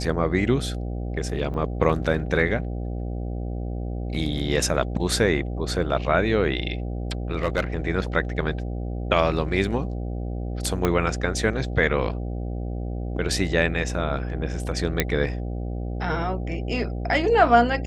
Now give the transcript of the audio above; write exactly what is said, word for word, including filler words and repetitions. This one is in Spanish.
se llama Virus, que se llama Pronta Entrega. Y esa la puse y puse la radio y el rock argentino es prácticamente todo lo mismo. Son muy buenas canciones, pero pero sí, ya en esa en esa estación me quedé. Ah, ok. Y hay una banda